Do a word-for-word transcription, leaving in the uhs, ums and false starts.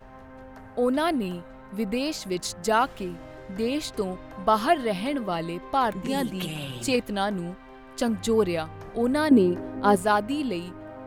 ਉਨ੍ਹਾਂ ਨੇ ਵਿਦੇਸ਼ ਵਿੱਚ ਜਾ ਕੇ ਦੇਸ਼ ਤੋਂ ਬਾਹਰ ਰਹਿਣ ਵਾਲੇ ਭਾਰਤੀਆਂ ਦੀ ਚੇਤਨਾ ਨੂੰ ਝੰਜੋੜਿਆ। ਉਨ੍ਹਾਂ ਨੇ ਆਜ਼ਾਦੀ ਲਈ